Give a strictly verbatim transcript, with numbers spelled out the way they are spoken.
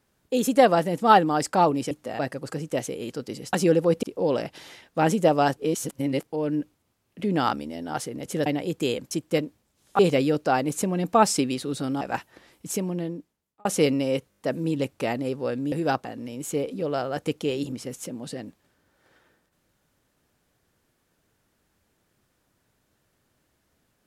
Ei sitä vaan, että maailma olisi kaunis, että vaikka koska sitä se ei totisesti asioille voi ole, vaan sitä vaan, että on dynaaminen asenne, että sillä aina eteen sitten tehdä jotain, että semmoinen passiivisuus on aivan, että semmoinen asenne, että millekään ei voi hyväpä, niin se jollain lailla tekee ihmisestä semmoisen